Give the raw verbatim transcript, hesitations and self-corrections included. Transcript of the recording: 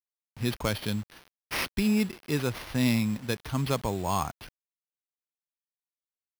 his question, speed is a thing that comes up a lot.